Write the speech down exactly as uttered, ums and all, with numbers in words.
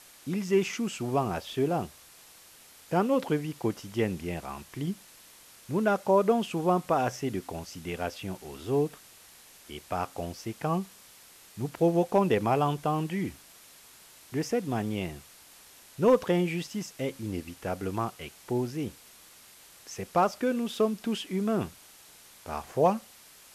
ils échouent souvent à cela. Dans notre vie quotidienne bien remplie, nous n'accordons souvent pas assez de considération aux autres et par conséquent, nous provoquons des malentendus. De cette manière, notre injustice est inévitablement exposée. C'est parce que nous sommes tous humains. Parfois,